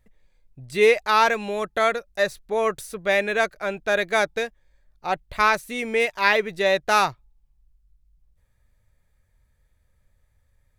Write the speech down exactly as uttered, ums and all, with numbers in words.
JR. Motorsports बैनरक अन्तर्गत अट्ठासीमे आबि जयताह।